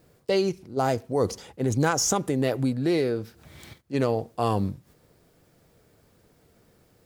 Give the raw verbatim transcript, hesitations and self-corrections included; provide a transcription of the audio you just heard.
faith life works. And it's not something that we live, you know, um,